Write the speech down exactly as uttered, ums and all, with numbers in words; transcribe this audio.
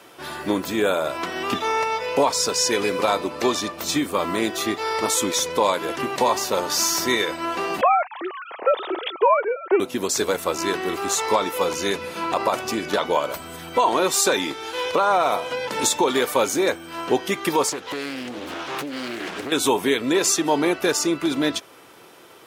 Num dia que possa ser lembrado positivamente na sua história, que possa ser o que você vai fazer, pelo que escolhe fazer a partir de agora. Bom, é isso aí. Para escolher fazer, o que, que você tem que resolver nesse momento é simplesmente